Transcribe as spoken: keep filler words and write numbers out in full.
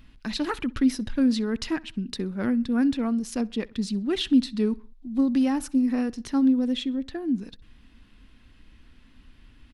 I shall have to presuppose your attachment to her, and to enter on the subject as you wish me to do, will be asking her to tell me whether she returns it.